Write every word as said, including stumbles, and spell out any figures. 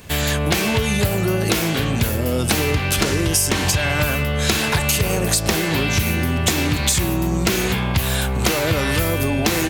We were younger in another place and time. I can't explain what you do to me, but I love the way